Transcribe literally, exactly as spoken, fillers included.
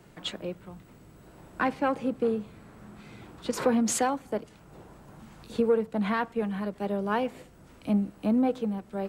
March or April. I felt he'd be, just for himself, that he would have been happier and had a better life in, in making that break.